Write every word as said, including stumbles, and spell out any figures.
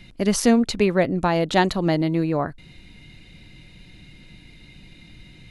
It is assumed to be written by a gentleman in New York.